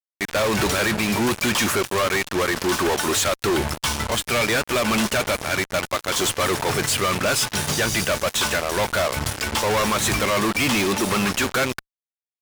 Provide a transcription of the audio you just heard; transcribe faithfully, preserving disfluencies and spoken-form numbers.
Berita untuk hari Minggu tujuh Februari dua ribu dua puluh satu. Australia telah mencatat hari tanpa kasus baru COVID sembilan belas yang didapat secara lokal, bahwa masih terlalu dini untuk menunjukkan